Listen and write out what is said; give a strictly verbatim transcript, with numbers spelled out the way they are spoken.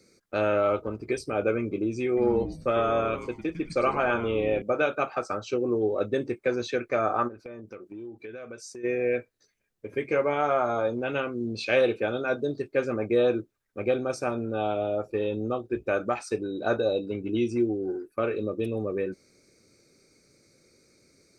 آه كنت قسم آداب إنجليزي. فخطتي بصراحة يعني بدأت أبحث عن شغل وقدمت في كذا شركة أعمل فيها انترفيو وكده. بس الفكرة بقى إن أنا مش عارف، يعني أنا قدمت في كذا مجال. مجال مثلا آه، في النقد بتاع البحث الأدب الإنجليزي، وفرق ما بينه وما بين